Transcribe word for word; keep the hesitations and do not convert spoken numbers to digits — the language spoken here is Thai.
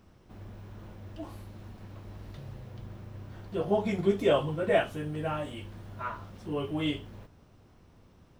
เดี๋ยวพวกกินก๋วยเตี๋ยวมึงก็แดกเส้นไม่ได้อีกอ่ะซวยกูอีก